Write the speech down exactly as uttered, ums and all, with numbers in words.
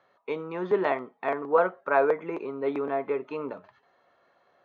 in New Zealand and work privately in the United Kingdom.